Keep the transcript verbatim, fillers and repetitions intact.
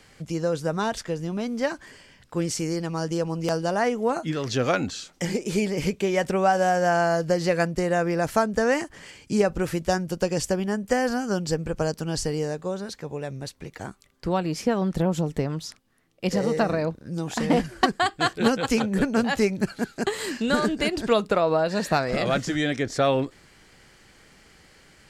vint-i-dos de març, que és diumenge, coincidint amb el Dia Mundial de l'Aigua. I dels gegants. I que hi ha trobada de, de gegantera a Vilafant també, i aprofitant tota aquesta vinentesa, doncs hem preparat una sèrie de coses que volem explicar. Tu, Alicia, d'on treus el temps? Ets a tot arreu. Eh, no ho sé. No en tinc, no en tinc. No en tens, però el trobes, està bé. Abans hi havia aquest salt